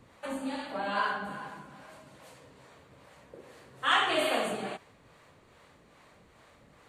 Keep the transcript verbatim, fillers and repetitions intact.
Questãozinha quatro. A questãozinha